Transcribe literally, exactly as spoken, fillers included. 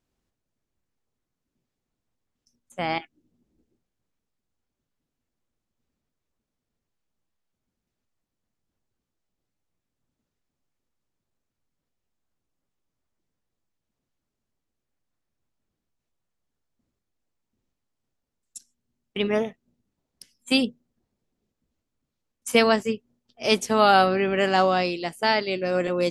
Sí, primero, sí, sí hago así. Echo a primero el agua y la sal y luego le voy